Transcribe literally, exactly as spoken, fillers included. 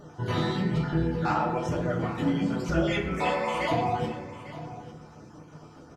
I was a